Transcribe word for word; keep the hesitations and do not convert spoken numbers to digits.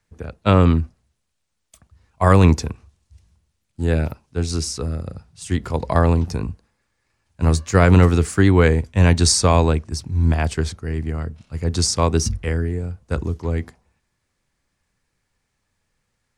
that. Um, Arlington. Yeah, there's this uh, street called Arlington. And I was driving over the freeway, and I just saw, like, this mattress graveyard. Like, I just saw this area that looked like